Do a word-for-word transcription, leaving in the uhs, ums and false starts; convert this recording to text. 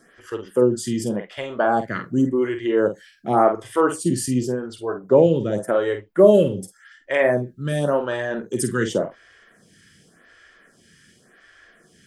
for the third season. It came back, got rebooted here. Uh, but the first two seasons were gold, I tell you, gold. And man, oh man, it's a great show.